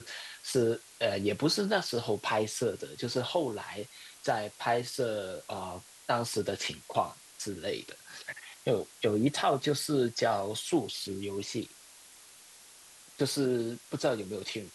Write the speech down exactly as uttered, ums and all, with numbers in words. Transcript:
是呃也不是那时候拍摄的，就是后来在拍摄啊、呃、当时的情况之类的。有有一套就是叫素食游戏，就是不知道有没有听